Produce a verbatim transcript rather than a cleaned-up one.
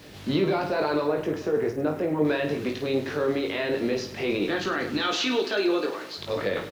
You got that on Electric Circus. Nothing romantic between Kermie and Miss Piggy. That's right. Now she will tell you otherwise. Okay.